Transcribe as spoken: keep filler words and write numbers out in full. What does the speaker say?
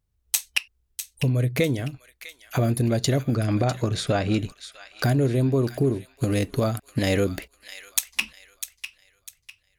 Omuri Kenya abantu nibakira kugamba Oruswahili kandi orurembo orukuru nirwetwa Nairobi.